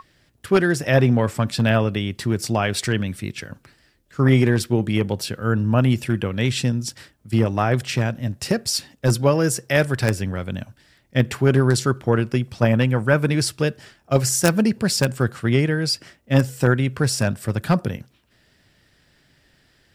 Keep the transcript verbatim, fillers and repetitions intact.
Twitter is adding more functionality to its live streaming feature. Creators will be able to earn money through donations, via live chat and tips, as well as advertising revenue. And Twitter is reportedly planning a revenue split of seventy percent for creators and thirty percent for the company.